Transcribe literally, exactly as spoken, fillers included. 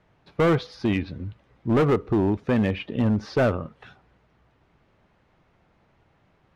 First season, Liverpool finished in seventh.